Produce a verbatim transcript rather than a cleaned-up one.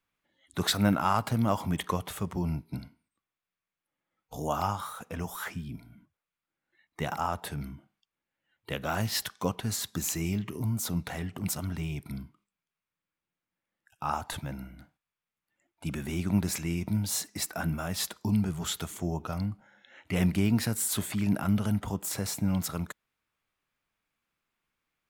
durch seinen Atem auch mit Gott verbunden. Ruach Elohim, der Atem, der Geist Gottes beseelt uns und hält uns am Leben. Atmen, die Bewegung des Lebens, ist ein meist unbewusster Vorgang, der im Gegensatz zu vielen anderen Prozessen in unserem